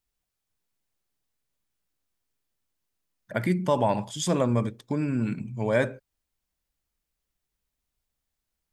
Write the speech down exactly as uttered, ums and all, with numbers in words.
اكيد طبعا، خصوصا لما بتكون هوايات.